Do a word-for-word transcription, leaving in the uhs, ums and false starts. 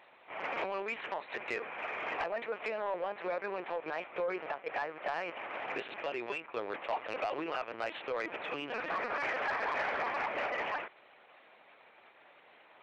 And what are we supposed to do? I went to a funeral once where everyone told nice stories about the guy who died. This is Buddy Winkler we're talking about. We don't have a nice story between us.